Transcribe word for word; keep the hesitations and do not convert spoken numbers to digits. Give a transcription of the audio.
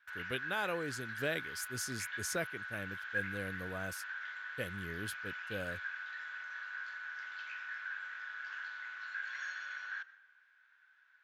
but not always in Vegas. This is the second time it's been there in the last ten years, but uh,